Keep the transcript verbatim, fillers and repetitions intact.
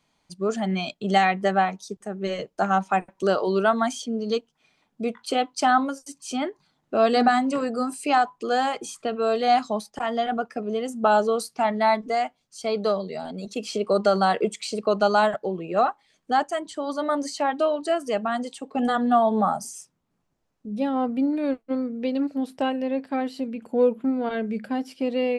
mecbur. Hani ileride belki tabii daha farklı olur ama şimdilik bütçe yapacağımız için böyle bence uygun fiyatlı işte böyle hostellere bakabiliriz. Bazı hostellerde şey de oluyor hani iki kişilik odalar, üç kişilik odalar oluyor. Zaten çoğu zaman dışarıda olacağız ya bence çok önemli olmaz. Ya bilmiyorum benim hostellere karşı bir korkum var. Birkaç kere